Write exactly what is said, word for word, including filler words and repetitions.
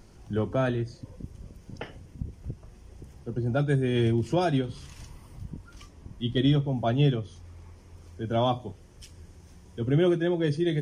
locales, representantes de usuarios y queridos compañeros de trabajo. Lo primero que tenemos que decir es que